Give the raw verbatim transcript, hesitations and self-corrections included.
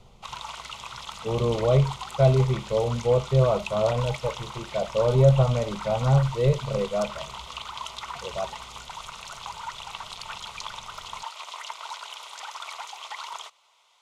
Uruguay calificó un bote basado en las clasificatorias americanas de regata. regata.